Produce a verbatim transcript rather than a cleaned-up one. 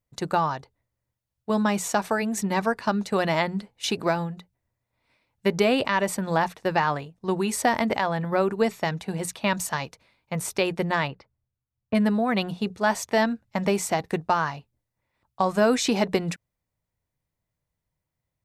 to God. "Will my sufferings never come to an end?" she groaned. The day Addison left the valley, Louisa and Ellen rode with them to his campsite and stayed the night. In the morning he blessed them, and they said goodbye. Although she had been